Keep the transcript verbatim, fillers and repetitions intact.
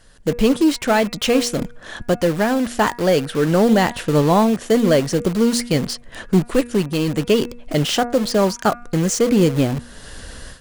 The Pinkies tried to chase them, but their round, fat legs were no match for the long, thin legs of the Blueskins, who quickly gained the gate and shut themselves up in the city again.